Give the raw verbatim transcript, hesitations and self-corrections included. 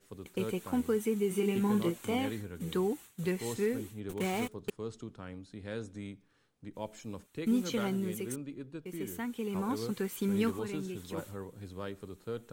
était composé des éléments de terre, d'eau, de feu, d'air. Nichiren nous explique que ces cinq éléments sont aussi Myoho Renge Kyo.